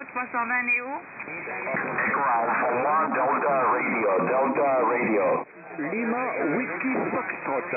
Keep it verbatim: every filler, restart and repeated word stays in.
trois cent vingt Néo. Alpha one, Delta Radio, Delta Radio. Lima Whiskey Foxtrot.